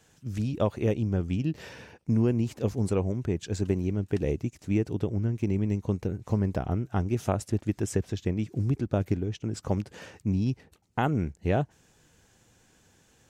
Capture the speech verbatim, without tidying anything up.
wie auch er immer will, nur nicht auf unserer Homepage. Also wenn jemand beleidigt wird oder unangenehm in den Kommentaren angefasst wird, wird das selbstverständlich unmittelbar gelöscht und es kommt nie an, ja.